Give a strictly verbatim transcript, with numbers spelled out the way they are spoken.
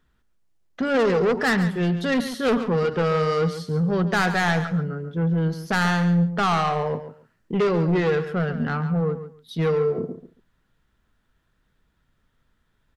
对，我感觉最适合的时候大概可能就是三到六月份，然后九